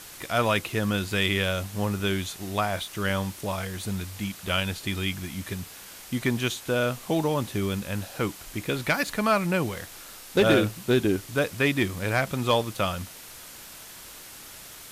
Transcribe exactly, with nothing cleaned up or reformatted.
I like him as a uh, one of those last round flyers in the deep dynasty league that you can you can just uh, hold on to and, and hope, because guys come out of nowhere. They uh, do. They do. That they do. It happens all the time.